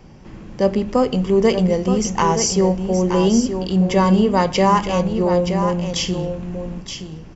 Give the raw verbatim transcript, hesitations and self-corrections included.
The people included in the list are Seow Poh Leng, Indranee Rajah and Yong Mun Chee.